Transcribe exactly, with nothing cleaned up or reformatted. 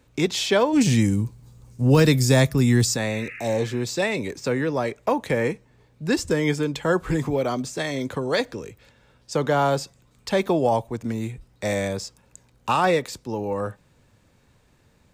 it shows you what exactly you're saying as you're saying it. So you're like, okay, this thing is interpreting what I'm saying correctly. So guys, take a walk with me as I explore